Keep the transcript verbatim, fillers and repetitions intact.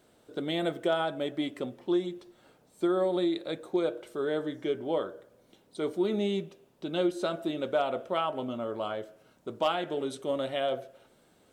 that the man of God may be complete, thoroughly equipped for every good work. So if we need to know something about a problem in our life, the Bible is going to have